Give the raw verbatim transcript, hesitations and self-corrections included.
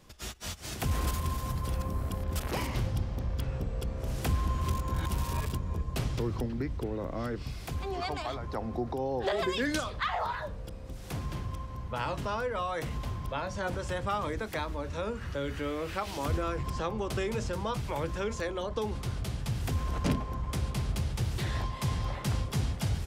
Tôi không biết cô là ai. Tôi không phải là chồng của cô. Bị điên rồi. Bão tới rồi. Bão sao nó sẽ phá hủy tất cả mọi thứ. Từ trường khắp mọi nơi. Sóng vô tiếng nó sẽ mất. Mọi thứ sẽ nổ tung.